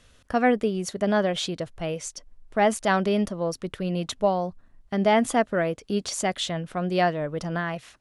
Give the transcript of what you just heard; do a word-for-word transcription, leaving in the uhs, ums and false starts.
Cover these with another sheet of paste. Press down the intervals between each ball, and then separate each section from the other with a knife.